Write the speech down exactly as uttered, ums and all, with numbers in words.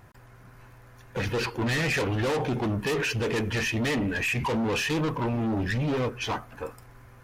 Es desconeix el lloc i context d'aquest jaciment, així com la seva cronologia exacta.